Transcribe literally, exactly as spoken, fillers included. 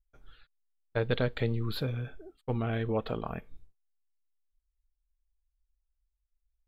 uh, that I can use uh, for my water line.